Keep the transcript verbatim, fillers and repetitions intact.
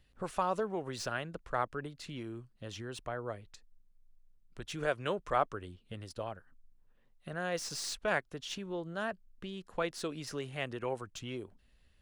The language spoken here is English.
Her father will resign the property to you as yours by right, but you have no property in his daughter, and I suspect that she will not be quite so easily handed over to you.